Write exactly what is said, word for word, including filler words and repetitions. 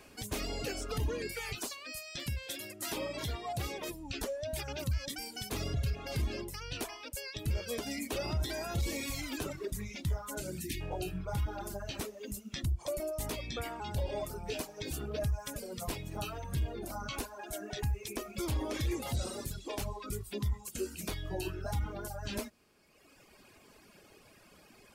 It's the remix. Every gonna be, every gonna be, oh my, oh my, all the guys are riding on time high. Ooh, something for the food to keep cold alive.